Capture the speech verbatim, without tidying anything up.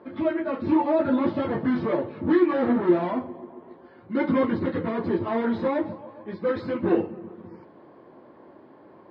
Claiming that through all the lost tribe of Israel, we know who we are. Make no mistake about it. Our result is very simple.